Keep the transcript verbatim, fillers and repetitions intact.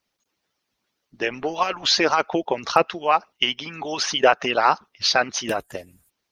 Denbora luzerako kontratua egingo zidatela esan zidaten.